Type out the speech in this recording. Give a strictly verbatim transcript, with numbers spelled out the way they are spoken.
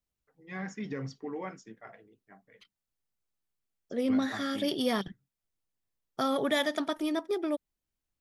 Nya sih jam sepuluhan sih Kak ini nyampe. Lima Sebelas hari pagi. ya. Eh, udah ada tempat nginepnya belum?